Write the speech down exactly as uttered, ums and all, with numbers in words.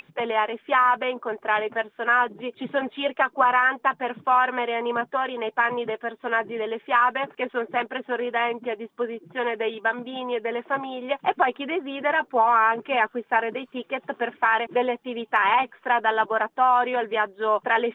speleare fiabe, incontrare i personaggi. Ci sono circa quaranta performer e animatori nei panni dei personaggi delle fiabe, che sono sempre sorridenti a disposizione dei bambini e delle famiglie, e poi chi desidera può anche acquistare dei ticket per fare delle attività extra, dal laboratorio al viaggio tra le